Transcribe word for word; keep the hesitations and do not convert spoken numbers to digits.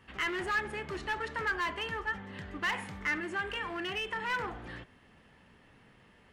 Amazon से कुछ ना कुछ तो मंगाते ही होगा, बस अमेज़न के ओनर ही तो है वो।